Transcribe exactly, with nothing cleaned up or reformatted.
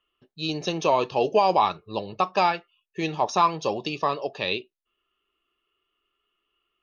現正在土瓜灣龍德街勸學生早啲返屋企。